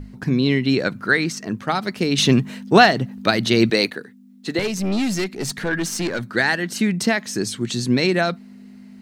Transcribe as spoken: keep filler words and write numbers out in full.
community of grace and provocation led by Jay Baker. Today's music is courtesy of Gratitude Texas, which is made up